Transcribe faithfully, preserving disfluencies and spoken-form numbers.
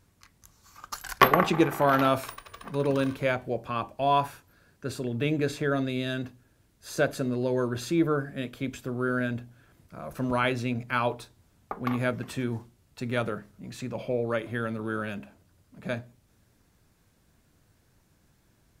But once you get it far enough, the little end cap will pop off. This little dingus here on the end sets in the lower receiver, and it keeps the rear end uh, from rising out when you have the two together. You can see the hole right here in the rear end. Okay.